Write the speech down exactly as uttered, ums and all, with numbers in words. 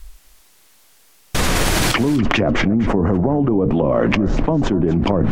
Closed captioning for Geraldo at Large is sponsored in part